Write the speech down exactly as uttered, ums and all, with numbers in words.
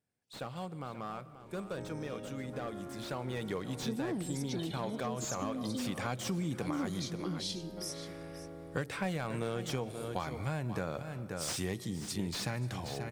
小浩的妈妈根本就没有注意到椅子上面有一只在拼命跳高，想要引起她注意的蚂蚁的蚂蚁，而太阳呢，就缓慢地斜引进山头。